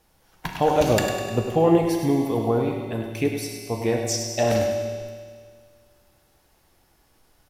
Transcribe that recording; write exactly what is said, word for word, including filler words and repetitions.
However, the Porniks move away and Kips forgets Anne.